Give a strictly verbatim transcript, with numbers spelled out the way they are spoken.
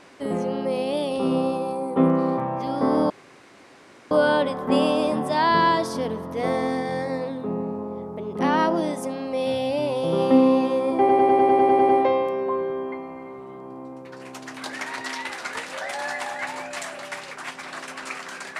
Do all the things I should have done when I was a man.